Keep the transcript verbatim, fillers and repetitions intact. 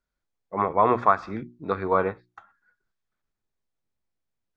Vamos, vamos fácil, dos iguales.